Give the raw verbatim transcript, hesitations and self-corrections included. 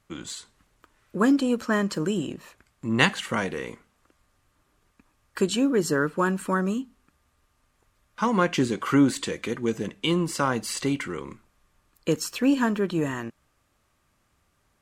When do you plan to leave? Next Friday. Could you reserve one for me? How much is a cruise ticket with an inside stateroom? It's three hundred yuan.